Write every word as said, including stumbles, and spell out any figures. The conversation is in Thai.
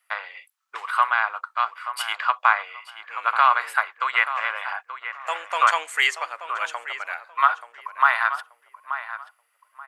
ดูดเข้ามาแล้วก็ฉีดเข้าไปแล้วก็เอาไปใส่ตู้เย็นได้เลยฮะตู้เย็นต้องต้องช่องฟรีซป่ะครับหรือว่าช่องธรรมดาไม่ครับไม่ครับไม่ครับ